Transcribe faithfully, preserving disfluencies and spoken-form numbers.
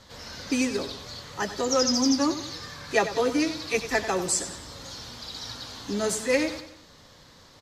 Pido a todo el mundo que apoye esta causa. Nos dé